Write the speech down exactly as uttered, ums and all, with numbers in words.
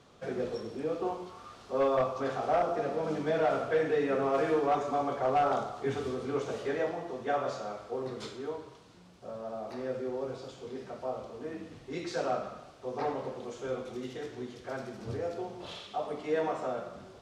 Για το βιβλίο του. Uh, με χαρά, την επόμενη μέρα, πέντε Ιανουαρίου, αν θυμάμαι καλά, ήρθε το βιβλίο στα χέρια μου, το διάβασα όλο το βιβλίο. Uh, Μία-δύο ώρες ασχολήθηκα πάρα πολύ. Ήξερα τον δρόμο του ποδοσφαίρου που είχε, που είχε κάνει την πορεία του. Από εκεί έμαθα